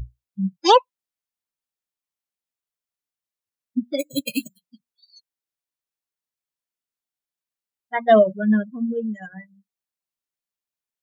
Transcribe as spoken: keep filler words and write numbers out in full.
Ta đồ con nào thông minh rồi.